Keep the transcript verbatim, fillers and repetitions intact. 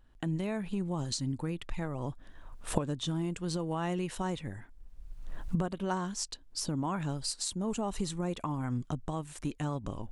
and there he was in great peril, for the giant was a wily fighter. But at last Sir Marhaus smote off his right arm above the elbow,